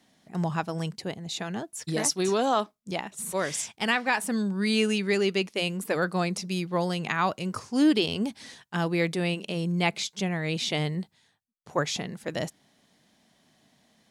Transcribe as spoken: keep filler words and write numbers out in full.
And we'll have a link to it in the show notes, correct? Yes, we will. Yes. Of course. And I've got some really, really big things that we're going to be rolling out, including uh, we are doing a next generation portion for this.